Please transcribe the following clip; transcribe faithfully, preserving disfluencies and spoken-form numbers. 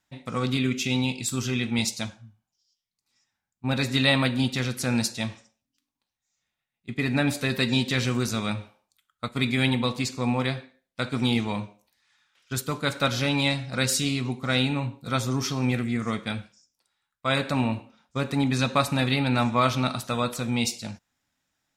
проводили учения и служили вместе. Мы разделяем одни и те же ценности. И перед нами стоят одни и те же вызовы, как в регионе Балтийского моря, так и вне его. Жестокое вторжение России в Украину разрушило мир в Европе. Поэтому в это небезопасное время нам важно оставаться вместе.